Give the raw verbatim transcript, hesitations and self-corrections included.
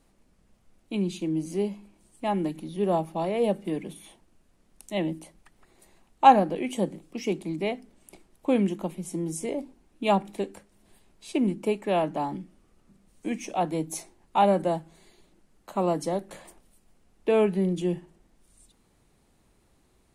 inişimizi yandaki zürafaya yapıyoruz. Evet. Arada üç adet bu şekilde kuyumcu kafesimizi yaptık. Şimdi tekrardan üç adet arada kalacak dördüncü